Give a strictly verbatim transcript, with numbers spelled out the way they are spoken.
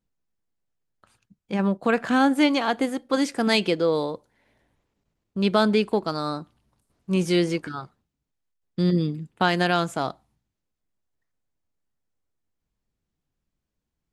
いや、もうこれ完全に当てずっぽでしかないけど、にばんでいこうかな。にじゅうじかん。うん。ファイナルアンサー。